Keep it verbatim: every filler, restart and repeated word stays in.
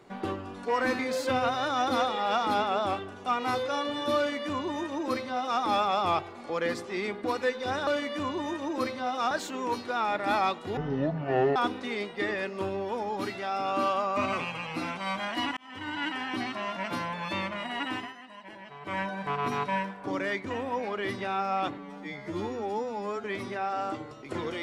Χορεύησα να κάνω γιούρια, χωρές την ποδιά γιούρια σου καρακούνα απ' την καινούρια. Χωρέ γιούρια, γιούρια, γιούρια.